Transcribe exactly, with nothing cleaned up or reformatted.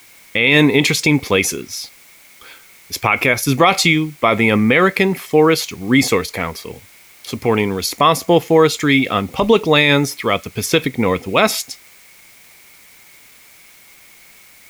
and interesting places. This podcast is brought to you by the American Forest Resource Council, supporting responsible forestry on public lands throughout the Pacific Northwest.